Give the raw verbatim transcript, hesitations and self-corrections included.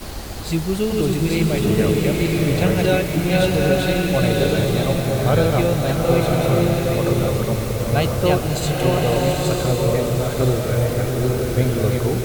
जिगुजौ द'जिब्रै मायथाइयाव बिथांजोआ इंराज सोदोमस्रि गनायजानायाव भारतीय नाट्य संस्थान मडर्न नाट्य इंस्टीट्यूट ऑफ साखावत बेंगलुरु